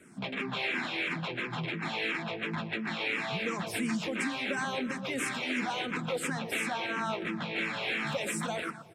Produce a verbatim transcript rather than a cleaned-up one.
Nocí podívám, teď mě skrývám tuto sen sám. Ve strachu